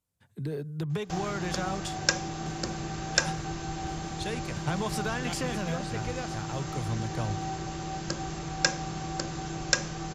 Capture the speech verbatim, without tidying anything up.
De, de big word is out. Ja, zeker. Hij mocht het eindelijk zeggen, hè? Ja, Auke van der Kamp.